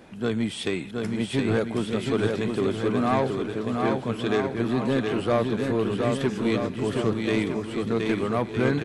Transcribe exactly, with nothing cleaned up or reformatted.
de dois mil e seis, emitido o recurso na folha trinta e oito do Tribunal, o conselheiro presidente, os autos foram distribuídos por sorteio no Tribunal Pleno.